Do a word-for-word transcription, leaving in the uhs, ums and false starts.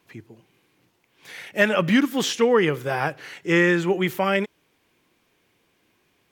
people. And a beautiful story of that is what we find